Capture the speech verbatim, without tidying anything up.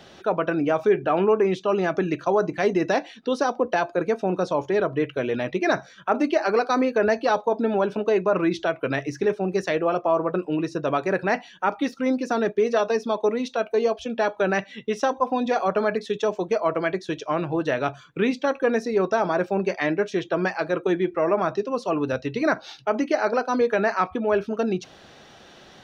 का बटन या फिर डाउनलोड इंस्टॉल यहाँ पे लिखा हुआ दिखाई देता है, तो उसे आपको टैप करके फोन का सॉफ्टवेयर अपडेट कर लेना है, ठीक है ना। अब देखिए अगला काम ये करना है कि आपको अपने मोबाइल फोन को एक बार रीस्टार्ट करना है। इसके लिए फोन के साइड वाला पावर बटन उंगली से दबा के रखना है। आपकी स्क्रीन के सामने पेज आता है, इसमें आपको रीस्टार्ट का ये ऑप्शन टैप करना है। इससे आपका फोन जो है ऑटोमेटिक स्विच ऑफ होकर ऑटोमेटिक स्विच ऑन हो जाएगा। रीस्टार्ट करने से ये होता है हमारे फोन के एंड्रॉइड सिस्टम में अगर कोई भी प्रॉब्लम आती है तो वो सॉल्व हो जाती है, ठीक है ना। अब देखिए अगला काम ये करना है, आपके मोबाइल फोन का नीचे